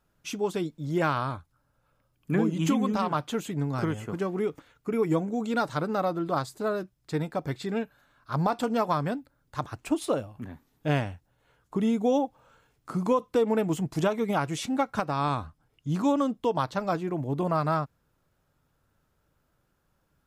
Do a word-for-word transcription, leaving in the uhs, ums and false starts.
십오 세 이하 뭐 이쪽은 다 맞출 수 있는 거 아니에요. 그렇죠. 그죠? 그리고 그리고 영국이나 다른 나라들도 아스트라제네카 백신을 안 맞췄냐고 하면 다 맞췄어요. 네. 네. 그리고 그것 때문에 무슨 부작용이 아주 심각하다. 이거는 또 마찬가지로 모더나나